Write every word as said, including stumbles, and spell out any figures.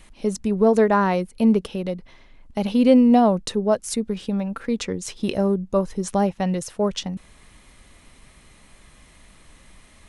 His bewildered eyes indicated that he didn't know to what superhuman creatures he owed both his life and his fortune.